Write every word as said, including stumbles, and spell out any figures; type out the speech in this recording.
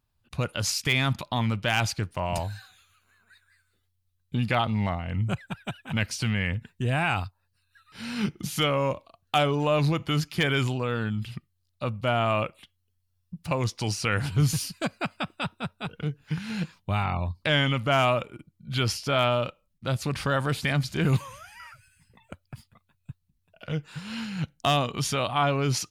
put a stamp on the basketball. You got in line next to me. Yeah. So I love what this kid has learned about postal service. Wow. And about just, uh, that's what forever stamps do. uh, so I was